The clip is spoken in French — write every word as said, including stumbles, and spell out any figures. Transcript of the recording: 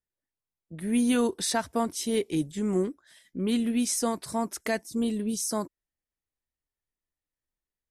Guyot, Charpentier et Dumont, mille huit cent trente-quatre mille huit cent